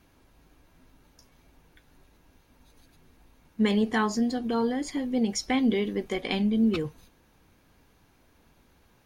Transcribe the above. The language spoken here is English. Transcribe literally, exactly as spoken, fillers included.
Many thousands of dollars have been expended with that end in view.